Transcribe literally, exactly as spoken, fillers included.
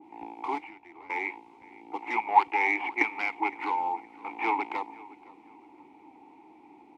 Could you delay a few more days in that withdrawal until the government